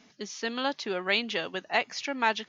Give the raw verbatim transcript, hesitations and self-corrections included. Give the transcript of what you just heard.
is similar to a ranger with extra magical